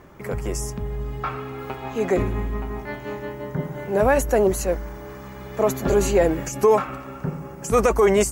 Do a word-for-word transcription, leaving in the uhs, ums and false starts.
И как есть. Игорь, давай останемся просто друзьями. Что? Что такое не